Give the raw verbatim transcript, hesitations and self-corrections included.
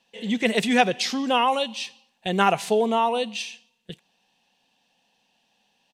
You can, if you have a true knowledge and not a full knowledge,